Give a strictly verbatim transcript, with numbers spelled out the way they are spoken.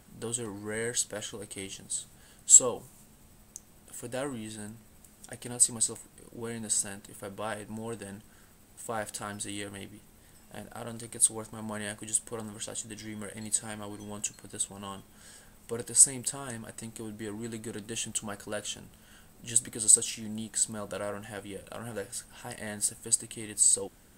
those are rare special occasions. So for that reason, I cannot see myself wearing the scent if I buy it more than five times a year maybe, and I don't think it's worth my money. I could just put on the Versace The Dreamer anytime I would want to put this one on. But at the same time, I think it would be a really good addition to my collection, just because it's such a unique smell that I don't have yet. I don't have that high-end, sophisticated soap.